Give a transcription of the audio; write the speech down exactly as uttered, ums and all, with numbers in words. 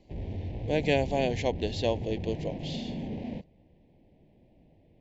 Where can I find a shop that sells Vapodrops?